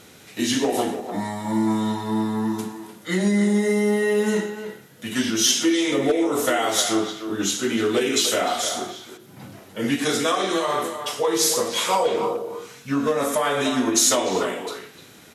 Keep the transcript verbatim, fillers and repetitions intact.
is you go from mm, mm, because you're spinning the motor faster or you're spinning your legs faster. And because now you have twice the power, you're going to find that you accelerate.